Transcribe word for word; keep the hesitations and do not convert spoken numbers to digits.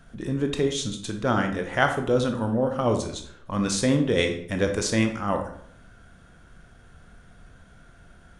invitations to dine at half a dozen or more houses on the same day and at the same hour.